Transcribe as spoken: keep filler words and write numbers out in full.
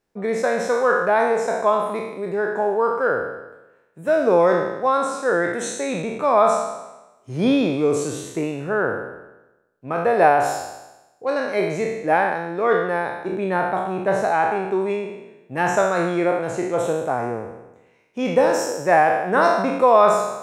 resign sa work dahil sa conflict with her co-worker. The Lord wants her to stay because He will sustain her. Madalas, walang exit plan ang Lord na ipinapakita sa atin tuwing nasa mahirap na sitwasyon tayo. He does that not because